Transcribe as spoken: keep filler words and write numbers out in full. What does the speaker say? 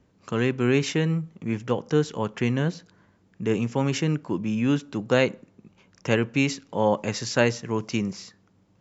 collaboration with doctors or trainers the information could be used to guide therapies or exercise routines